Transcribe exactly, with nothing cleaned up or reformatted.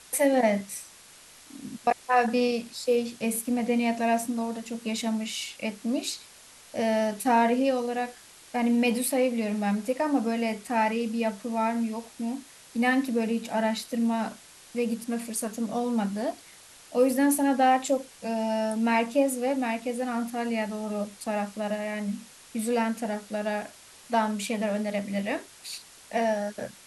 Evet. Bayağı bir şey, eski medeniyetler aslında orada çok yaşamış etmiş. Ee, tarihi olarak yani Medusa'yı biliyorum ben bir tek, ama böyle tarihi bir yapı var mı yok mu? İnan ki böyle hiç araştırma ve gitme fırsatım olmadı. O yüzden sana daha çok e, merkez ve merkezden Antalya doğru taraflara, yani yüzülen taraflara dan bir şeyler önerebilirim.